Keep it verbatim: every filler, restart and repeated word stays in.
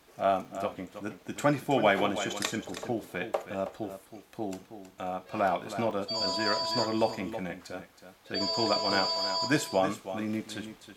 um, docking. The, the twenty-four way one is just a simple pull fit, uh, pull, pull, uh, pull out. It's not a, a zero. It's not a locking connector, so you can pull that one out. But this one, you need to